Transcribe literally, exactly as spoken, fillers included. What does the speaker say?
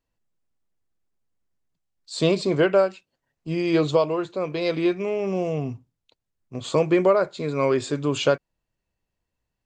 Sim, sim, verdade. E os valores também ali não, não, não são bem baratinhos, não. Esse do chat